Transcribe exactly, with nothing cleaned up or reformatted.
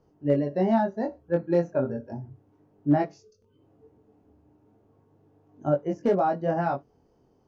ले लेते हैं, यहाँ से रिप्लेस कर देते हैं, नेक्स्ट। और इसके बाद जो है आप